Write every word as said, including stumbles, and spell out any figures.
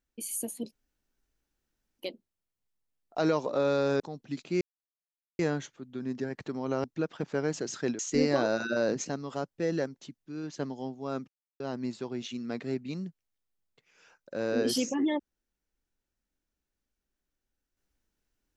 Et si ça serait lequel? Alors, euh, compliqué, hein, je peux te donner directement la plat préféré, ça serait le. Le C'est, quoi? euh, ça me rappelle un petit peu, ça me renvoie un petit peu à mes origines maghrébines. Euh, J'ai pas c'est- bien.